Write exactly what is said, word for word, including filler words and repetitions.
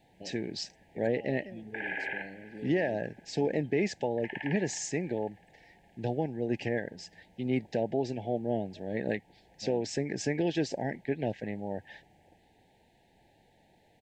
twos, right? And it, yeah, so in baseball, like if you hit a single, no one really cares. You need doubles and home runs, right? Like so, sing- singles just aren't good enough anymore.